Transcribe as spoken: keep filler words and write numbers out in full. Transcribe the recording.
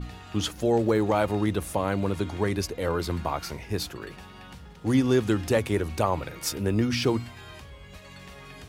whose four-way rivalry defined one of the greatest eras in boxing history. Relive their decade of dominance in the new show